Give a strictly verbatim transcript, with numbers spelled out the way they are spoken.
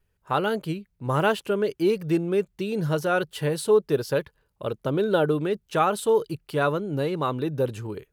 हालांकि, महाराष्ट्र में एक दिन में तीन हजार छः सौ तिरसठ और तमिलनाडु में चार सौ इक्यावन नए मामले दर्ज हुए।